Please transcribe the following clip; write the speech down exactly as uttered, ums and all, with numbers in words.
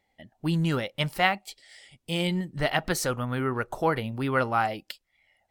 We knew it. In fact, in the episode when we were recording, we were like,